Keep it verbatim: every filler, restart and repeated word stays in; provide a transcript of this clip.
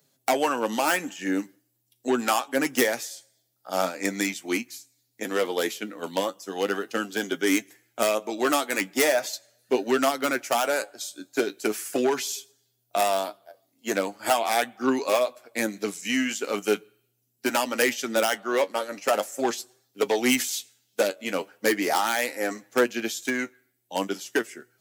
I want to remind you, we're not going to guess uh, in these weeks in Revelation or months or whatever it turns into be, uh, but we're not going to guess, but we're not going to try to, to, to force, uh, you know, how I grew up and the views of the denomination that I grew up. I'm not going to try to force the beliefs that, you know, maybe I am prejudiced to onto the Scripture.